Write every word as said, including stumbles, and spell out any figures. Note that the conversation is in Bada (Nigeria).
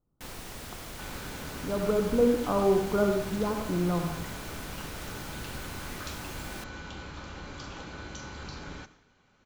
Yo bleng-bleng au kloi hiat nino.